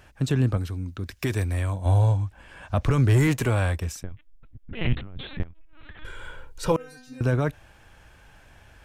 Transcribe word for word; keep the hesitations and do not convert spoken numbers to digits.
현철님 방송도 듣게 되네요. 어, 앞으로 매일 들어야겠어요. 매일 들어주세요. 서울에서 지내다가